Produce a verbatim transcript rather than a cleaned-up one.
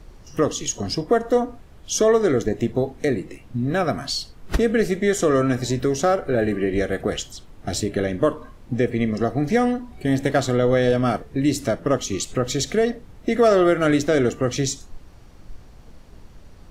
proxies con su puerto, solo de los de tipo Elite, nada más. Y en principio solo necesito usar la librería requests, así que la importo. Definimos la función, que en este caso le voy a llamar lista proxies proxy scrape, y que va a devolver una lista de los proxies